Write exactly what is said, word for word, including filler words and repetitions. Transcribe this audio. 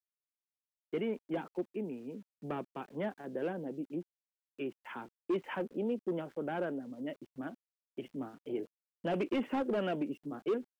Jadi Yakub ini bapaknya adalah Nabi Ishak. Ishak ini punya saudara namanya Isma, Ismail. Nabi Ishak dan Nabi Ismail